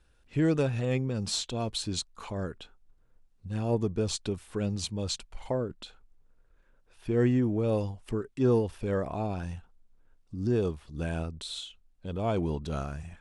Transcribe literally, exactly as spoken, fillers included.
Here the hangman stops his cart. Now the best of friends must part. Fare you well, for ill fare I. Live, lads, and I will die.